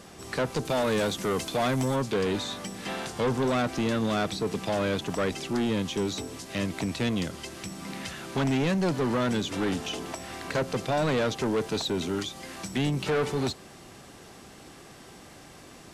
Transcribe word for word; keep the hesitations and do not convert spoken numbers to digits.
Cut the polyester, apply more base, overlap the end laps of the polyester by three inches, and continue. When the end of the run is reached, cut the polyester with the scissors, being careful to